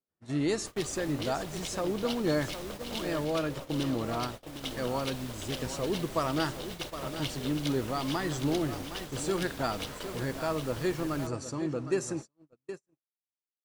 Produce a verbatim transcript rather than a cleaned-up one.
de especialidades em saúde da mulher. Então é hora de comemorar, é hora de dizer que a Saúde do Paraná está conseguindo levar mais longe o seu recado, o recado da regionalização, da descentralização.